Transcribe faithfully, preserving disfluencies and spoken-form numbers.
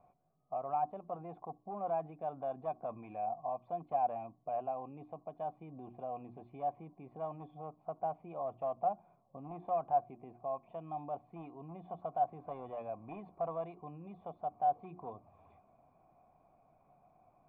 अरुणाचल प्रदेश को पूर्ण राज्य का दर्जा कब मिला? ऑप्शन चार हैं, पहला उन्नीस सौ पचासी, दूसरा उन्नीस सौ छियासी, तीसरा उन्नीस सौ सतासी और चौथा उन्नीस सौ अट्ठासी। तो इसका ऑप्शन नंबर सी उन्नीस सौ सतासी सही हो जाएगा। बीस फरवरी उन्नीस सौ सतासी को